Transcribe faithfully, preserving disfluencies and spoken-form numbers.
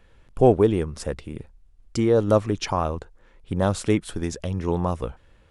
"Poor William," said he. "Dear, lovely child, he now sleeps with his angel mother."